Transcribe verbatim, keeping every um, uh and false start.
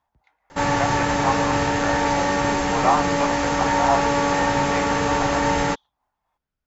volando